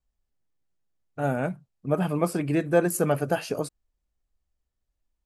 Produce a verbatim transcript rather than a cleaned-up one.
اه المتحف المصري الجديد ده لسه ما فتحش اصلا.